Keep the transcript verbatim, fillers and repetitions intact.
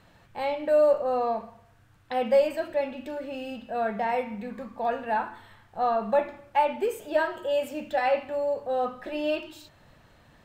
and uh, uh, at the age of twenty-two he uh, died due to cholera. Uh, but at this young age he tried to uh, create